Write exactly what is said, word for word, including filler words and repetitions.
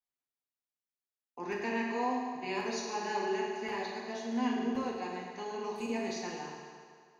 Horretarako, beharrezkoa da ulertzea askatasuna helburu eta metodologia bezala.